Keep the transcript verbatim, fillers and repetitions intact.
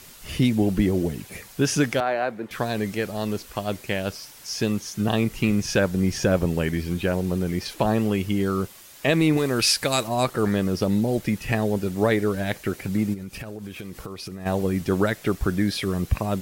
he will be awake. This is a guy I've been trying to get on this podcast since nineteen seventy-seven, ladies and gentlemen, and he's finally here. Emmy winner Scott Aukerman is a multi-talented writer, actor, comedian, television personality, director, producer, and podcast